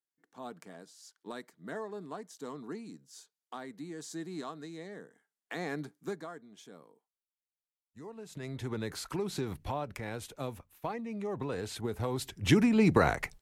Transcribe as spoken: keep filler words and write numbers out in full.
podcasts like Marilyn Lightstone Reads, Idea City on the Air, and The Garden Show. You're listening to an exclusive podcast of Finding Your Bliss with host Judy Liebrack.